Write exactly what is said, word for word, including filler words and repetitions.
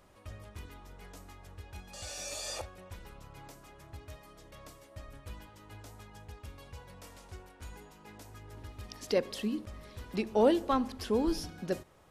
Step three. The oil pump throws the